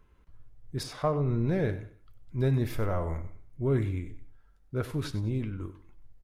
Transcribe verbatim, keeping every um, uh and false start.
Isḥaṛen-nni nnan i Ferɛun: Wagi, d afus n Yillu.